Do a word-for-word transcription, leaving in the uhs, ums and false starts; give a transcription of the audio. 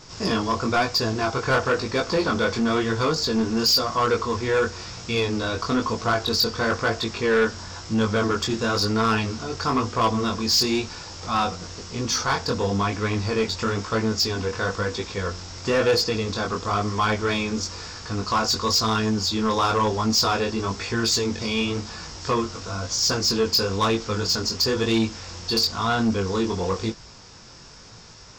And welcome back to Napa Chiropractic Update. I'm Doctor Noah, your host, and in this uh, article here in uh, Clinical Practice of Chiropractic Care, November two thousand nine, a common problem that we see, uh, intractable migraine headaches during pregnancy under chiropractic care. Devastating type of problem, migraines, kind of classical signs, unilateral, one-sided, you know, piercing pain, photo, uh, sensitive to light, photosensitivity, just unbelievable. Or people